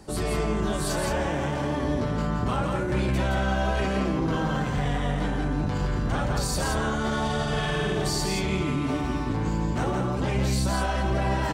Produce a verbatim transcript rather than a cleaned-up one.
In the sand, margarita in my hand, not the sun and the sea, no place I'd rather.